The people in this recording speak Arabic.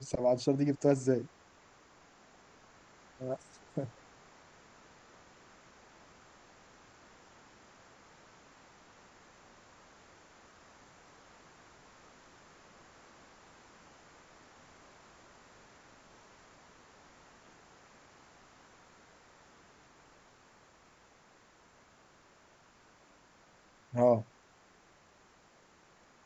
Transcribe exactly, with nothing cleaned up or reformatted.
سبعتاشر دي جبتها ازاي؟ اه